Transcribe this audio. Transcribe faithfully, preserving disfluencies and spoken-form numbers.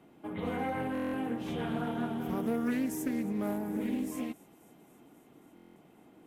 Father, receive my